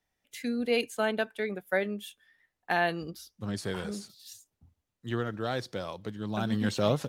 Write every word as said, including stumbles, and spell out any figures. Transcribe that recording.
two dates lined up during the Fringe, and let me say this: just... you're in a dry spell, but you're lining yourself